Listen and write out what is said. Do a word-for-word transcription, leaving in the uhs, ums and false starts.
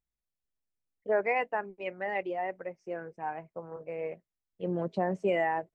Creo que también me daría depresión, ¿sabes? Como que, y mucha ansiedad.